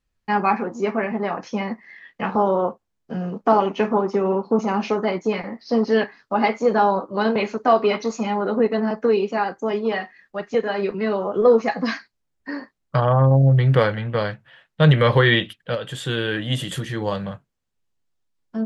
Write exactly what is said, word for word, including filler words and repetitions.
玩手机或者是聊天，然后嗯，到了之后就互相说再见，甚至我还记得我们每次道别之前，我都会跟他对一下作业，我记得有没有漏下的。啊，明白明白。那你们会呃，就是一起出去玩吗？